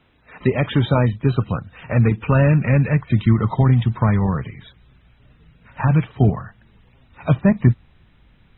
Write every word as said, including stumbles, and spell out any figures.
They exercise discipline, and they plan and execute according to priorities. Habit four. Effective